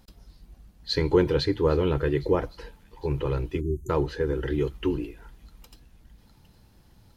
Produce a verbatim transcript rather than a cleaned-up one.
Se encuentra situado en la calle Quart, junto al antiguo cauce del río Túria.